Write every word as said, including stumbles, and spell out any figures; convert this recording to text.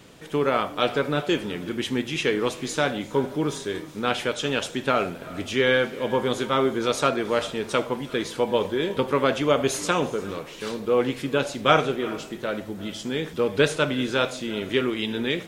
która alternatywnie, gdybyśmy dzisiaj rozpisali konkursy na świadczenia szpitalne, gdzie obowiązywałyby zasady właśnie całkowitej swobody, doprowadziłaby z całą pewnością do likwidacji bardzo wielu szpitali publicznych, do destabilizacji wielu innych.